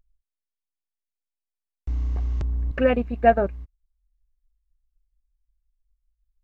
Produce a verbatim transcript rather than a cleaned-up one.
Clarificador.